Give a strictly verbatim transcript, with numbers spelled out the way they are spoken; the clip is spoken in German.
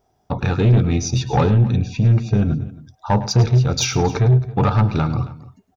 gab er regelmäßig Rollen in vielen Filmen, hauptsächlich als Schurke oder Handlanger.